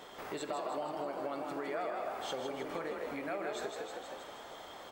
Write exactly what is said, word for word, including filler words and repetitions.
is about one point one three zero. So when you put it, you notice that